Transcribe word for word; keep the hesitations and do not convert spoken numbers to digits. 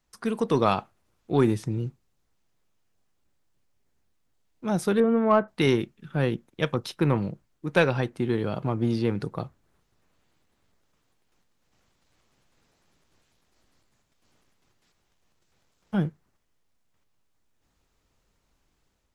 作ることが多いですね。まあ、それもあって、はい。やっぱ聞くのも、歌が入っているよりは、まあ、ビージーエム とか。はい。